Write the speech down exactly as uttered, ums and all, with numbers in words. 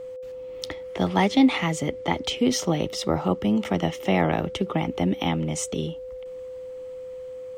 The legend has it that two slaves were hoping for the pharaoh to grant them amnesty.